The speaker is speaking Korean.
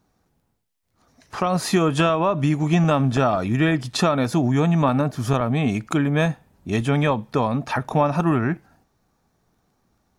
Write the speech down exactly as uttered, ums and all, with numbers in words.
프랑스 여자와 미국인 남자, 유레일 기차 안에서 우연히 만난 두 사람이 이끌림에 예정이 없던 달콤한 하루를